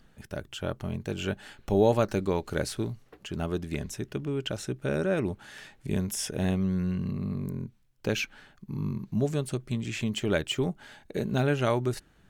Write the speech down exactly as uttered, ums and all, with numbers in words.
Tak, trzeba pamiętać, że połowa tego okresu, czy nawet więcej, to były czasy P R L u, więc em, też m, mówiąc o pięćdziesięcioleciu, należałoby w